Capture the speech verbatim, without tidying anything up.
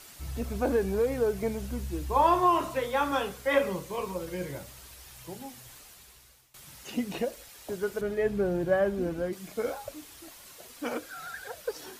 ¿Qué te pasa en el oído? Es que no escuches. ¿Cómo se llama el perro sordo de verga? ¿Cómo? Chica, te está troleando Durazno, loco.